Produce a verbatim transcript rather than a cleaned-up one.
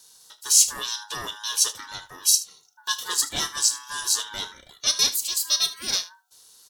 The screen door user numbers because there was a user memory, and that's just not good.